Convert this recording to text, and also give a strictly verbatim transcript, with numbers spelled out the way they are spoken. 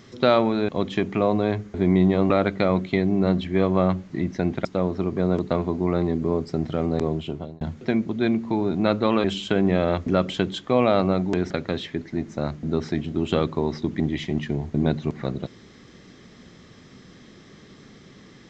Został ocieplony, wymieniona klarka okienna, drzwiowa i centralna zostało zrobione, bo tam w ogóle nie było centralnego ogrzewania. W tym budynku na dole mieszczenia dla przedszkola, a na górze jest taka świetlica dosyć duża, około sto pięćdziesiąt metrów kwadratowych.